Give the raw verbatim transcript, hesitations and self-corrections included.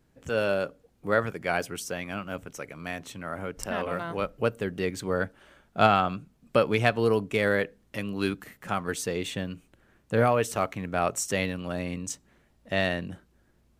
The wherever the guys were staying, I don't know if it's like a mansion or a hotel or know. what what their digs were, um, but we have a little Garrett and Luke conversation. They're always talking about staying in lanes, and